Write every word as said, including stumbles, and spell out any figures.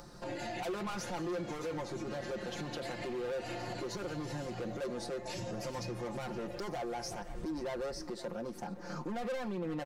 Además, también podremos disfrutar de otras muchas actividades que se organizan y que en Play Music les vamos a informar de todas las actividades que se organizan. Una gran iluminación